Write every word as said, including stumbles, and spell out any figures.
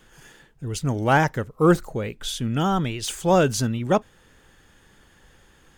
There was no lack of earthquakes, tsunamis, floods, and eruptions.